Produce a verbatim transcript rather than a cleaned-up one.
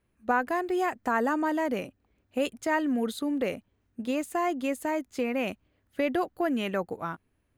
ᱵᱟᱜᱟᱱ ᱨᱮᱭᱟᱜ ᱛᱟᱞᱟᱢᱟᱞᱟ ᱨᱮ ᱦᱮᱡᱪᱟᱞ ᱢᱩᱨᱥᱩᱢ ᱨᱮ ᱜᱮᱥᱟᱭ ᱜᱮᱥᱟᱭ ᱪᱮᱬᱮ ᱯᱷᱮᱰᱚᱜ ᱠᱚ ᱧᱮᱞᱚᱜᱼᱟ ᱾